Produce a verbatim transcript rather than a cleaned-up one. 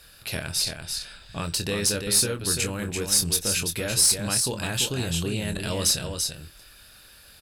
Cast. Cast. On today's, On today's episode, episode, we're joined, we're joined with some with special, special guests, guests Michael, Michael Ashley and Leanne Ellison. Ellison.